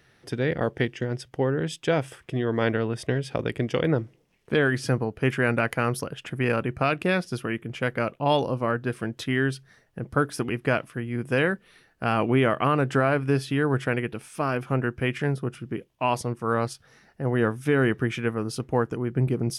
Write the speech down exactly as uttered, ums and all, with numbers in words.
Today, our Patreon supporters. Jeff, can you remind our listeners how they can join them? Very simple. Patreon.com slash Triviality Podcast is where you can check out all of our different tiers and perks that we've got for you there. Uh, we are on a drive this year. We're trying to get to five hundred patrons, which would be awesome for us. And we are very appreciative of the support that we've been given